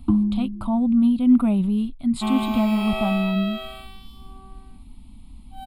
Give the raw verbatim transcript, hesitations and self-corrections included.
Take cold meat and gravy and stew together with onion.